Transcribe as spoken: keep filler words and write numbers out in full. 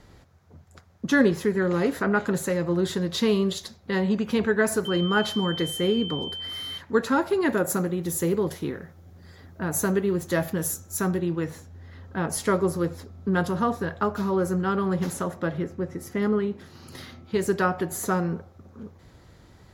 journey through their life. I'm not going to say evolution had changed, and he became progressively much more disabled. We're talking about somebody disabled here, uh, somebody with deafness, somebody with uh, struggles with mental health and alcoholism, not only himself, but his with his family. His adopted son